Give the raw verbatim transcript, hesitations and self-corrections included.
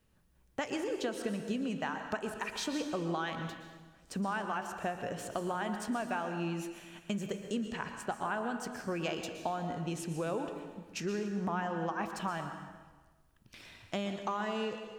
that isn't just going to give me that, but is actually aligned to my life's purpose, aligned to my values, and to the impact that I want to create on this world during my lifetime. And I